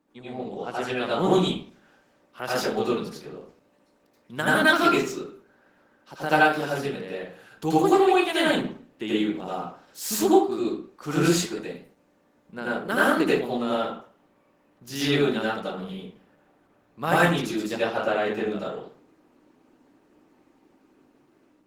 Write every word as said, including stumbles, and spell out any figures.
日本語を始めたのに話は戻るんですけど、ななかげつ働き始めてどこにも行けないのっていうのがすごく苦しくて、な, なんでこんな自由になったのに毎日うちで働いてるんだろう。